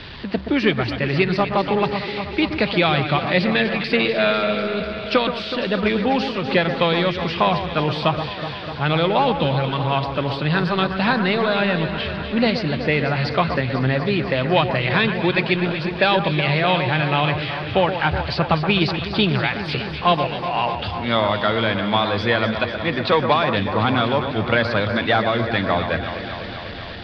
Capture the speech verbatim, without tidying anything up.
sitten pysyvästi, eli siinä saattaa tulla pitkäkin aika. Esimerkiksi äh, George W. Bush kertoi joskus haastattelussa, hän oli ollut auto-ohjelman haastattelussa, niin hän sanoi, että hän ei ole ajanut yleisillä teillä lähes kaksikymmentäviisi vuoteen, ja hän kuitenkin sitten automiehiä oli, hänellä oli Ford F sata viisikymmentä King Ratsi, Avolo-auto. Joo, aika yleinen malli siellä, mutta mietin Joe Biden, kun hän on loppupressa, jos me jää vain yhteen kauteen.